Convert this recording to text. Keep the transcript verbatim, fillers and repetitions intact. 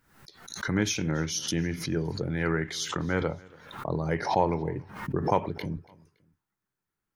Commissioners Jimmy Field and Eric Skrmetta are like Holloway, Republican.